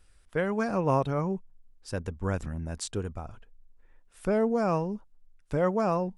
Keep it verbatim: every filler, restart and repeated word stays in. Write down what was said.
"Farewell, Otto," said the brethren that stood about. "Farewell, farewell."